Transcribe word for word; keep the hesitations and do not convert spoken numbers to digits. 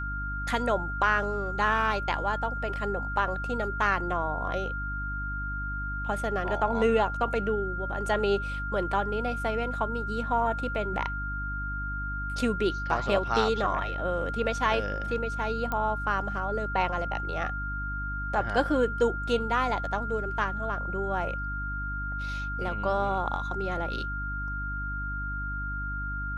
ขนมปังได้แต่ว่าต้องเป็นขนมปังที่น้ำตาลน้อยเพราะฉะนั้นอ๋อก็ต้องเลือกต้องไปดูว่ามันจะมีเหมือนตอนนี้ในเซเว่นเขามียี่ห้อที่เป็นแบบคิวบิกกับข้าวเฮสุขลภาตี้พหใช่ไหน่มอยเออที่ไม่ใช่เออที่ไม่ใช่ยี่ห้อฟาร์มเฮาส์เลอแปงอะไรแบบเนี้ยแต่ฮะก็คือดูกินได้แหละแต่ต้องดูน้ำตาลข้างหลังด้วย อืแล้วก็มเขามีอะไรอีก